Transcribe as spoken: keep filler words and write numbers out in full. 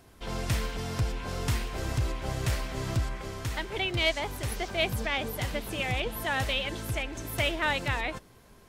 I'm pretty nervous. It's the first race of the series, so it'll be interesting to see how I go.